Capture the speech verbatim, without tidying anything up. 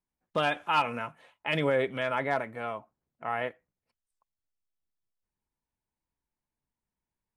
But I don't know. Anyway, man, I gotta go. All right.